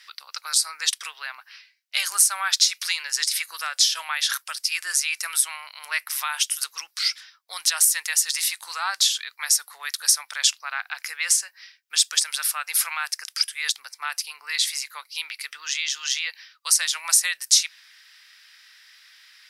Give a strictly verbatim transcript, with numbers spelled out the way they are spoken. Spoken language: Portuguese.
da consideração deste problema. Em relação às disciplinas, as dificuldades são mais repartidas e aí temos um, um leque vasto de grupos onde já se sentem essas dificuldades. Começa com a educação pré-escolar à, à cabeça, mas depois estamos a falar de informática, de português, de matemática, inglês, físico-química, biologia, geologia, ou seja, uma série de disciplinas.